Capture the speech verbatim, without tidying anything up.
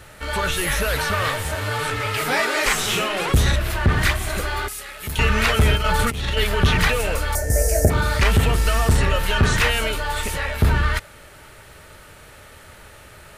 Fresh execs, huh? Jones. You getting money and I appreciate what you're doing. Don't fuck the hustle up, you understand me?